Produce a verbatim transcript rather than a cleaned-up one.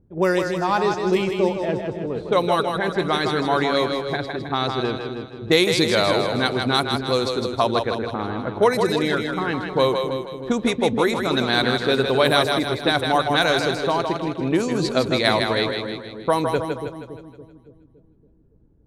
where it's not as lethal as the flu. So Mark, Pence advisor Marty Oaks tested positive days ago, and that was not disclosed to the public at the time. According to the New York Times, quote, two people briefed on the matter said that the White House Chief of Staff Mark Meadows had sought to keep news of the outbreak from the